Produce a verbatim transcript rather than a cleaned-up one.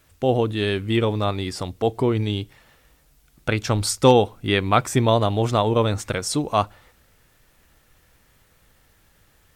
v pohode, vyrovnaný, som pokojný, pričom sto je maximálna možná úroveň stresu a